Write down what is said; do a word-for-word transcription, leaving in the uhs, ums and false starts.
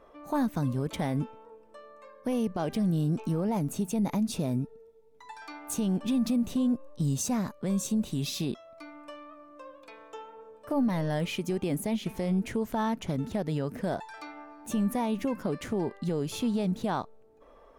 画舫游船。为保证您游览期间的安全，请认真听以下温馨提示。购买了十九点三十分出发船票的游客，请在入口处有序验票，